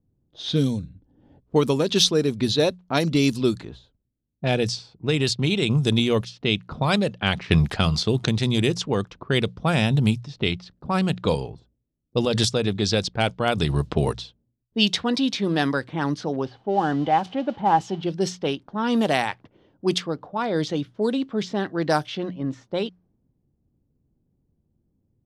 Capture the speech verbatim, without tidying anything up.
soon. For the Legislative Gazette, I'm Dave Lucas. At its latest meeting, the New York State Climate Action Council continued its work to create a plan to meet the state's climate goals. The Legislative Gazette's Pat Bradley reports. The twenty-two member council was formed after the passage of the State Climate Act, which requires a forty percent reduction in state